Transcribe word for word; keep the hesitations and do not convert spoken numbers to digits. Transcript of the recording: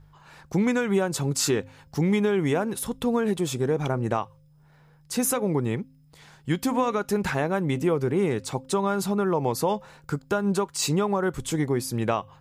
국민을 위한 정치, 국민을 위한 소통을 해주시기를 바랍니다. 칠사공구 님, 유튜브와 같은 다양한 미디어들이 적정한 선을 넘어서 극단적 진영화를 부추기고 있습니다.